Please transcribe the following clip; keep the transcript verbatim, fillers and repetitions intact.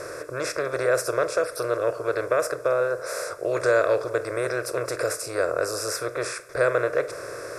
Nicht nur über die erste Mannschaft, sondern auch über den Basketball oder auch über die Mädels und die Castilla. Also es ist wirklich permanent Action.